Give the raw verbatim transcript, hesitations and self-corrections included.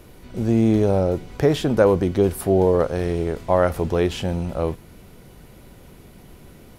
The uh, patient that would be good for a R F ablation of